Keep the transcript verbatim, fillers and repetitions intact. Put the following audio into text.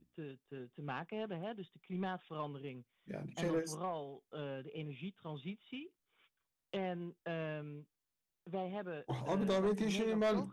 te, te, te maken hebben. Hè? Dus de klimaatverandering ja, en dan vooral uh, de energietransitie. En um, wij hebben... Oh, abi davet işini ben